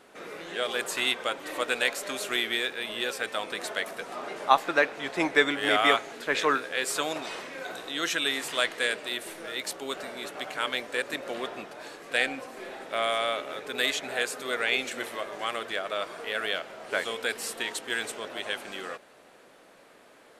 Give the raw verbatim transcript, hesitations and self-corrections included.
Yeah, let's see. But for the next two, three years, I don't expect it. After that, you think there will yeah, maybe a threshold? As soon, usually it's like that. If exporting is becoming that important, then uh, the nation has to arrange with one or the other area. Right. So that's the experience what we have in Europe.